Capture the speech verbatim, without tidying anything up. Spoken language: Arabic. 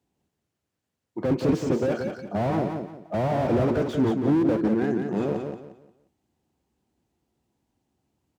ما كانش لسه داخل، آه، آه، لا ما كانتش موجودة كمان، آه.